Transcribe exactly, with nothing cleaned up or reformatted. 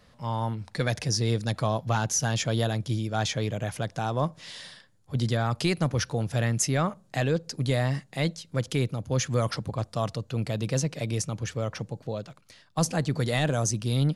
a következő évnek a változása, a jelen kihívásaira reflektálva, hogy ugye a kétnapos konferencia előtt ugye egy vagy két napos workshopokat tartottunk eddig, ezek egész napos workshopok voltak. Azt látjuk, hogy erre az igény